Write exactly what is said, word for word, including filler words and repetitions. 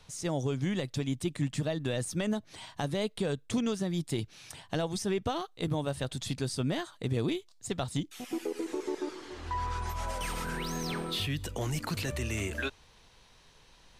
C'est en revue l'actualité culturelle de la semaine avec euh, tous nos invités. Alors vous savez pas ? Eh bien on va faire tout de suite le sommaire. Eh bien oui, c'est parti. Chut, on écoute la télé. Le